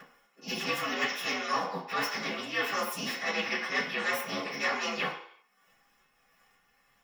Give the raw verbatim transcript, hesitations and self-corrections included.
Il évolue actuellement au poste de milieu offensif avec le club du Racing Bermignan.